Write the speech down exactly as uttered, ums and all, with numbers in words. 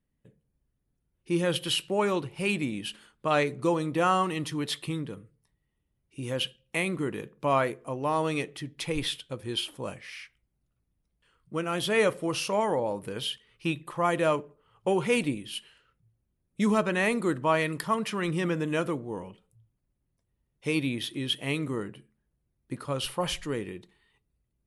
He has despoiled Hades by going down into its kingdom. He has angered it by allowing it to taste of his flesh. When Isaiah foresaw all this, he cried out, "O Hades, you have been angered by encountering him in the netherworld." Hades is angered because frustrated